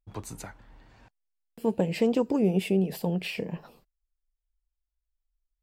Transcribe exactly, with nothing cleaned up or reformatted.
不自在。衣服本身就不允许你松弛。